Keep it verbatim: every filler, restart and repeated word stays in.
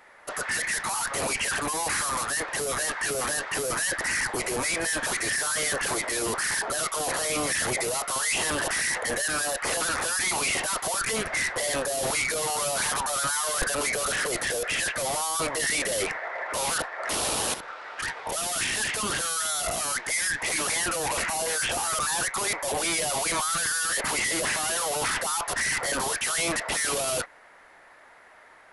six o'clock, and we just move from event to event to event to event. We do maintenance, we do science, we do medical things, we do operations, and then at seven thirty we stop working, and uh, we go uh, have about an hour, and then we go to sleep. So it's just a long, busy day. Over. Well, our systems are, uh, are geared to handle the fires automatically, but we uh, we monitor. If we see a fire, we'll stop, and we're trained to uh,